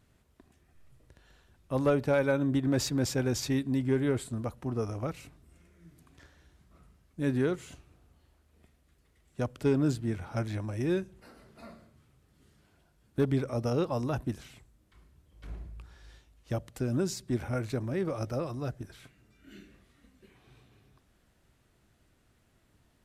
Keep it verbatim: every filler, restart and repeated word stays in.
Allah-u Teala'nın bilmesi meselesini görüyorsunuz. Bak burada da var. Ne diyor? Yaptığınız bir harcamayı ve bir adağı Allah bilir. Yaptığınız bir harcamayı ve adağı Allah bilir.